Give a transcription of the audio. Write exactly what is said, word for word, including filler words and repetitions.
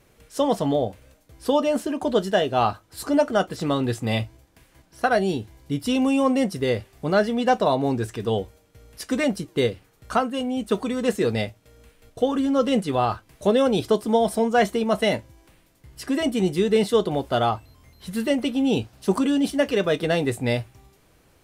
そもそも送電すること自体が少なくなってしまうんですね。さらにリチウムイオン電池でおなじみだとは思うんですけど、蓄電池って完全に直流ですよね。交流の電池はこの世に一つも存在していません。蓄電池に充電しようと思ったら必然的に直流にしなければいけないんですね。